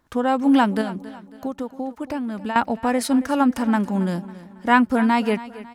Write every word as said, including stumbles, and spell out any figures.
डक्टरा बुंलांदों, गथ'खौ फोथांनोब्ला अपारेशन खालामथारनांगौनो, रांफोर नागिर